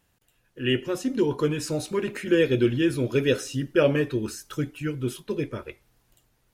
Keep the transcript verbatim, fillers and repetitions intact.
Les principes de reconnaissance moléculaire et de liaison réversible permettent aux structures de s'auto-réparer.